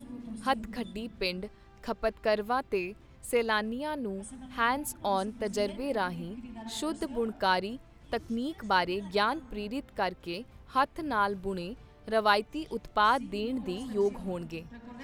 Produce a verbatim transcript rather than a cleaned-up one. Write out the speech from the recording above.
ਹੱਥਖੱਡੀ ਪਿੰਡ ਖਪਤਕਰਵਾਂ ਤੇ ਸੈਲਾਨੀਆਂ ਨੂੰ ਹੈਂਡਜ਼ ਆਨ ਤਜਰਬੇ ਰਾਹੀਂ ਸ਼ੁੱਧ ਬੁਣਕਾਰੀ ਤਕਨੀਕ ਬਾਰੇ ਗਿਆਨ ਪ੍ਰੇਰਿਤ ਕਰਕੇ ਹੱਥ ਨਾਲ ਬੁਣੇ ਰਵਾਇਤੀ ਉਤਪਾਦ ਦੇਣ ਦੇ ਯੋਗ ਹੋਣਗੇ।